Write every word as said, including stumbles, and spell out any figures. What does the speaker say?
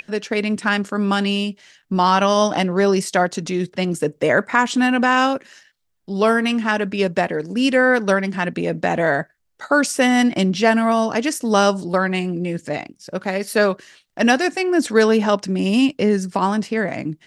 the trading time for money model and really start to do things that they're passionate about, learning how to be a better leader, learning how to be a better person in general. I just love learning new things. Okay. So another thing that's really helped me is volunteering.